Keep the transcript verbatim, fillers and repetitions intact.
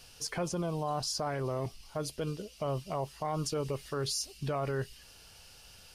His cousin-in-law Silo, husband of Alfonso the First's daughter